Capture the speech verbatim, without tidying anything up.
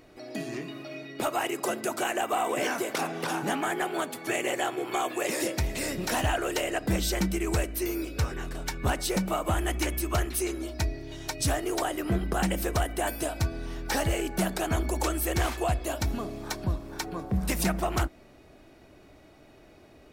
Pabari kontokala bawete namana mwatuperera mu mawete nkaralolela patient ri waiting bachepa bana teti bantinyi jani wali mumpale fe batata kare itaka na nkokonze na kwata defya pama